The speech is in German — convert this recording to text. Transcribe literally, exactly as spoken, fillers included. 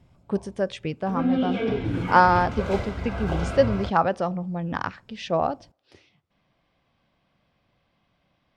Kurze Zeit später haben wir dann äh, die Produkte gelistet und ich habe jetzt auch nochmal nachgeschaut.